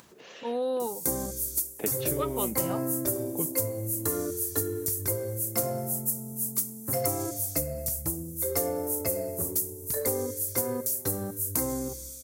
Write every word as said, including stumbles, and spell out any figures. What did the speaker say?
오. 대충. 골프 어때요? 골프.